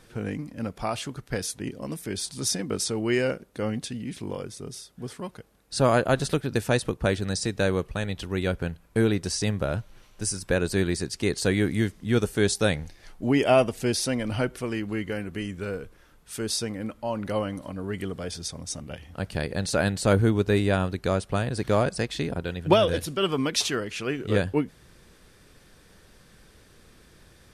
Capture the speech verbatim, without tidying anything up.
putting in a partial capacity on the first of December. So we are going to utilise this with Rocket. So I, I just looked at their Facebook page and they said they were planning to reopen early December. This is about as early as it gets. So you, you, you're the first thing. We are the first thing, and hopefully we're going to be the first thing and ongoing on a regular basis on a Sunday. Okay, and so and so who were the uh, the guys playing? Is it guys, actually? I don't even well, know. Well, it's a bit of a mixture, actually. Yeah. We,